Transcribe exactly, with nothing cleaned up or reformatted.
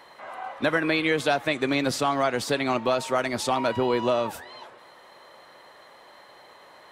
Never in a million years did I think that me and the songwriter sitting on a bus writing a song about people we love